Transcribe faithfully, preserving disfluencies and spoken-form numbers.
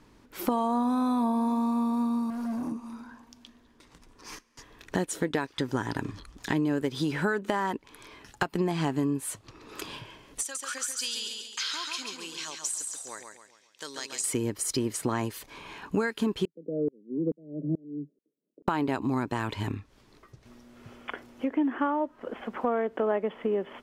Fall. That's for Doctor Vladim. I know that he heard that up in the heavens. So, so Christy, how can we help support the legacy of Steve's life? Where can people go to read about him, find out more about him? You can help support the legacy of